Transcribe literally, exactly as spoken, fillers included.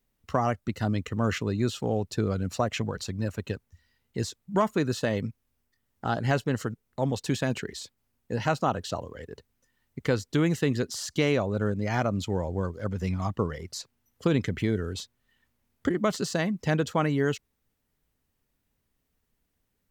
product becoming commercially useful to an inflection where it's significant is roughly the same. Uh, it has been for almost two centuries. It has not accelerated because doing things at scale that are in the atoms world where everything operates, including computers, pretty much the same, ten to twenty years.